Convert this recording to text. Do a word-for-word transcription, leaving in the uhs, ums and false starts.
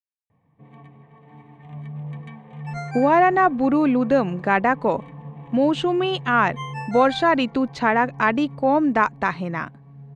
ᱳᱣᱟᱨᱟᱱᱟ ᱵᱩᱨᱩ ᱞᱩᱫᱟᱹᱢ ᱜᱟᱰᱟ ᱠᱚ ᱢᱳᱣᱥᱩᱢᱤ ᱟᱨ ᱵᱚᱨᱥᱟ ᱨᱤᱛᱩ ᱪᱷᱟᱲᱟ ᱟᱹᱰᱤ ᱠᱚᱢ ᱫᱟᱜ ᱛᱟᱦᱮᱱᱟ ᱾